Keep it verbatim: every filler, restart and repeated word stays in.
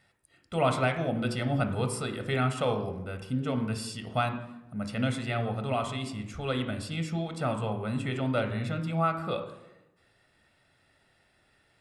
杜老师来过我们的节目很多次，也非常受我们的听众们的喜欢。那么前段时间我和杜老师一起出了一本新书，叫做《文学中的人生精华课》。